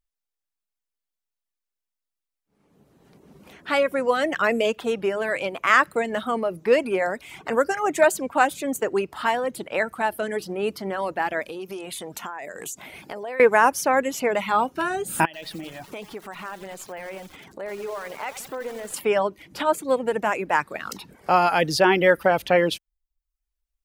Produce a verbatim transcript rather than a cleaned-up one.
Hi everyone, I'm May Kay Beeler in Akron, the home of Goodyear, and we're going to address some questions that we pilots and aircraft owners need to know about our aviation tires. And Larry Rapsard is here to help us. Hi, nice to meet you. Thank you for having us, Larry. And Larry, you are an expert in this field. Tell us a little bit about your background. Uh, I designed aircraft tires